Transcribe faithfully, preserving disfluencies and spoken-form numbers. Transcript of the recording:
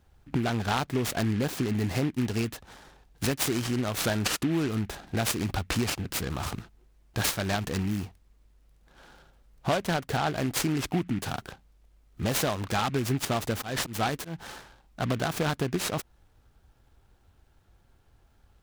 lang ratlos einen Löffel in den Händen dreht, setze ich ihn auf seinen Stuhl und lasse ihn Papierschnitzel machen. Das verlernt er nie. Heute hat Karl einen ziemlich guten Tag. Messer und Gabel sind zwar auf der falschen Seite, aber dafür hat er bis auf